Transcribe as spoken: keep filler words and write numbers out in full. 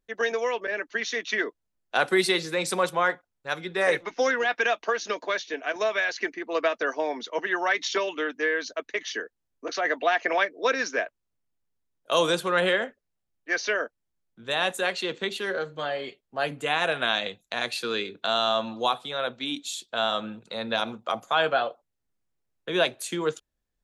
You bring the world, man. Appreciate you. I appreciate you. Thanks so much, Mark. Have a good day. Hey, before we wrap it up, personal question. I love asking people about their homes. Over your right shoulder, there's a picture. Looks like a black and white. What is that? Oh, this one right here? Yes, sir. That's actually a picture of my my dad and I actually um, walking on a beach, um, and I'm I'm probably about maybe like two or three.